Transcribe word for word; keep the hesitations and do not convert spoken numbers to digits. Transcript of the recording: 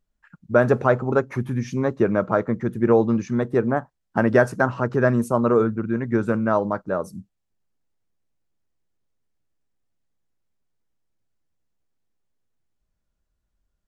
Bence Pike'ı burada kötü düşünmek yerine, Pike'ın kötü biri olduğunu düşünmek yerine hani gerçekten hak eden insanları öldürdüğünü göz önüne almak lazım.